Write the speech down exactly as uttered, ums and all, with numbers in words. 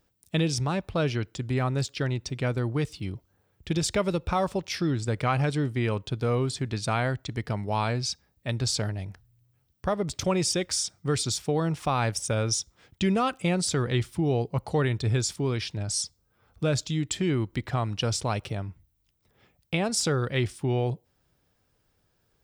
And it is my pleasure to be on this journey together with you, to discover the powerful truths that God has revealed to those who desire to become wise and discerning. Proverbs twenty-six, verses four and five says, "Do not answer a fool according to his foolishness, lest you too become just like him." Answer a fool